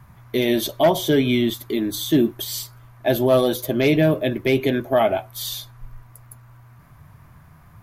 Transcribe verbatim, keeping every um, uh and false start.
is also used in soups, as well as tomato and bacon products.